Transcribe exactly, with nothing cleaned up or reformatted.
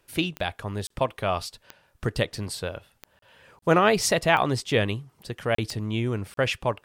feedback on this podcast, Protect and Serve. When I set out on this journey to create a new and fresh podcast